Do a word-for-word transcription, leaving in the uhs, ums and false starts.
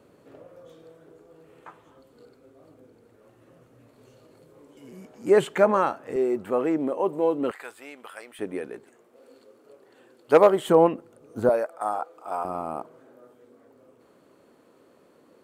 יש כמה דברים מאוד מאוד מרכזיים בחיים של ילד. דבר ראשון, זה